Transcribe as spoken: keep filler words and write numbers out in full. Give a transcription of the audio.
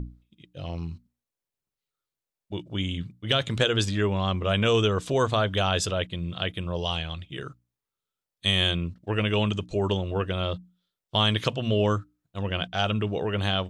um, we we got competitive as the year went on, but I know there are four or five guys that I can I can rely on here, and we're gonna go into the portal and we're gonna find a couple more, and we're gonna add them to what we're gonna have